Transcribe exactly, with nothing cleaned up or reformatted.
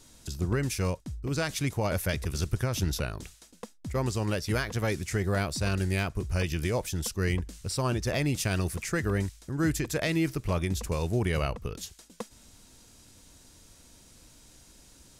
as the rim shot that was actually quite effective as a percussion sound. Drummerzon lets you activate the trigger out sound in the output page of the options screen, assign it to any channel for triggering, and route it to any of the plugin's twelve audio outputs.